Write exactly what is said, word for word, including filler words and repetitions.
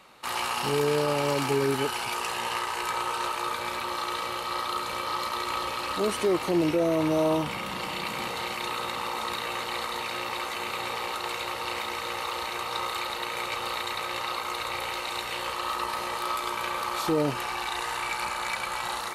Yeah, I don't believe it. We're still coming down though. So